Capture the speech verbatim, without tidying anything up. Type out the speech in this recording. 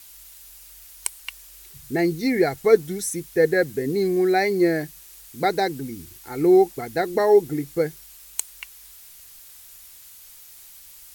Nigeria ƒe du si te ɖe Benin ŋu lae nye Gbadagli alo Gbadagbawo gliƒe.